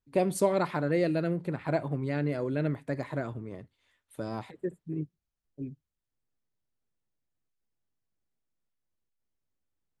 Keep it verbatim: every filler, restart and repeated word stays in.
كام سعرة حرارية اللي انا ممكن احرقهم يعني، او اللي انا محتاج احرقهم يعني. فحاسس إني-